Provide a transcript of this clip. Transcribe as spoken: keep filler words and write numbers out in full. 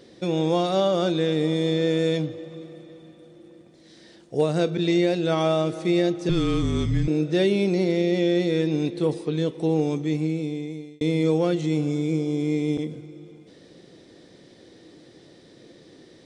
وآله وهب لي العافية من دين تخلق به وجهي